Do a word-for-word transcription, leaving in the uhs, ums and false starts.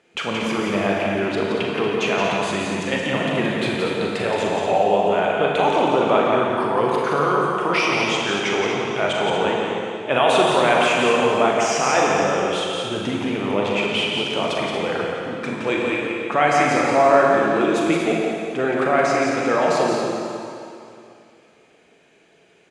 twenty-three and a half years of particularly challenging seasons, and you don't have to get into the, the tales of all of that, but talk a little bit about your growth curve, personally, spiritually, pastorally, and also perhaps your on the back side of those, the deepening of relationships with God's people there. Completely. Crises are hard to lose people during crises, but they're also